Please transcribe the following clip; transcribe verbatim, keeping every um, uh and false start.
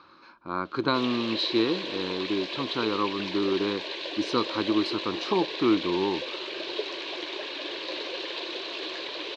아, 그 당시에 에, 우리 청취자 여러분들의 있어 가지고 있었던 추억들도